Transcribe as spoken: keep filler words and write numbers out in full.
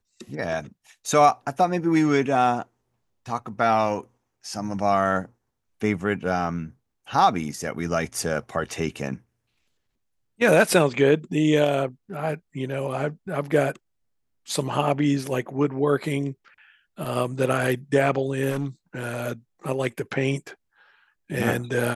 Yeah. So I I thought maybe we would uh, talk about some of our favorite um, hobbies that we like to partake in. Yeah, that sounds good. The uh I you know, I've I've got some hobbies like woodworking um that I dabble in. Uh I like to paint Nice. and uh